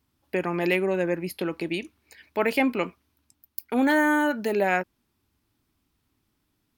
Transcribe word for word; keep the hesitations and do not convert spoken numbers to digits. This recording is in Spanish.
pero me alegro de haber visto lo que vi. Por ejemplo, una de las